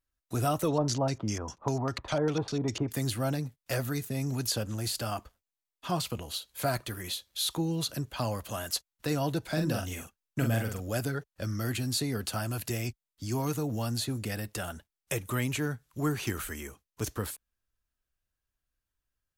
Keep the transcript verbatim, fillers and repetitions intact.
Without the ones like you, who work tirelessly to keep things running, everything would suddenly stop. Hospitals, factories, schools, and power plants, they all depend on you. No matter the weather, emergency, or time of day, you're the ones who get it done. At Grainger, we're here for you with prof-